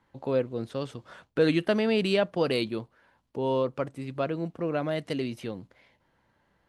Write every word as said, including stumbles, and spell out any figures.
poco vergonzoso. Pero yo también me iría por ello, por participar en un programa de televisión.